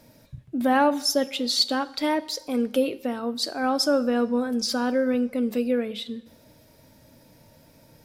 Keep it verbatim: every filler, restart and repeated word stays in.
Valves such as stop-taps and gate valves are also available in solder ring configuration.